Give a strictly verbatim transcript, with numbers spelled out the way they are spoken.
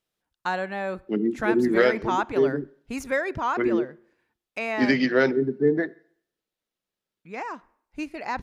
I don't know. He, Trump's very popular. He's very popular. He, and you think he'd run independent? Yeah, he could absolutely.